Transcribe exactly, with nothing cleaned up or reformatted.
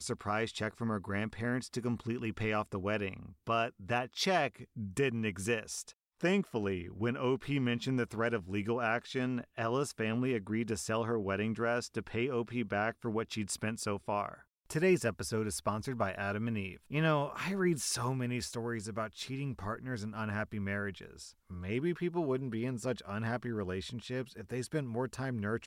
surprise check from her grandparents to completely pay off the wedding, but that check didn't exist. Thankfully, when O P mentioned the threat of legal action, Ella's family agreed to sell her wedding dress to pay O P back for what she'd spent so far. Today's episode is sponsored by Adam and Eve. You know, I read so many stories about cheating partners and unhappy marriages. Maybe people wouldn't be in such unhappy relationships if they spent more time nurturing